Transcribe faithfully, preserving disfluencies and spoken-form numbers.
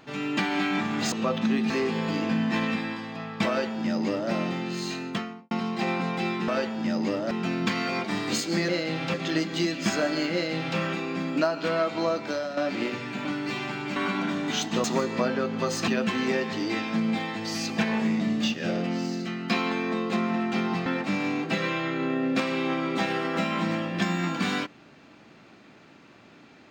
С-под крыльев поднялась, поднялась. Смерть летит за ней над облаками, что свой полет по объятия в свой час.